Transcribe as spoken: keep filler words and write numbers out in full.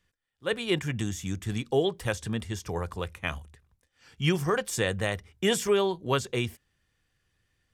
Let me introduce you to the Old Testament historical account. You've heard it said that Israel was a